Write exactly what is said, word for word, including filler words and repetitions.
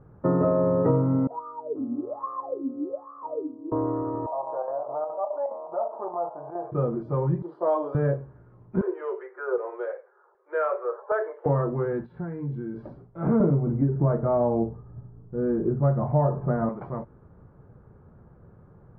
Of it, so you can follow that, you'll be good on that. Now the second part where it changes when it gets like all uh, it's like a heart sound or something.